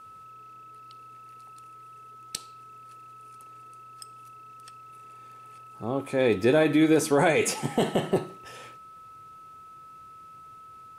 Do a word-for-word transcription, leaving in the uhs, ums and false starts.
Okay, did I do this right?